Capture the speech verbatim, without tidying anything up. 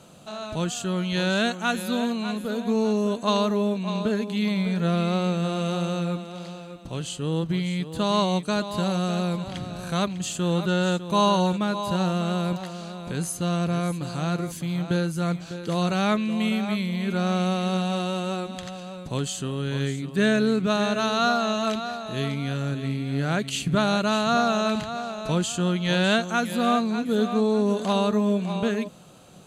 پاشوی از اون بگو آروم بگیرم، پاشو بی طاقتم خم شده قامتم، پسرم حرفی بزن دارم میمیرم. پاشو ای دل برم ای علی اکبرم، پاشو از آن بگو آروم بگیرم.